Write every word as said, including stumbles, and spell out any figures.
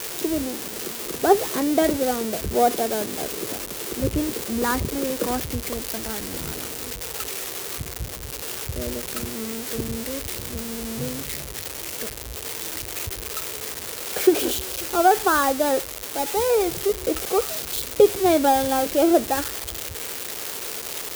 बस अंडरग्राउंड है, water underground, लेकिन लास्ट में एक और फीचर बताने वाला और पागल पता है इसको स्टिक नहीं बनना क्या होता।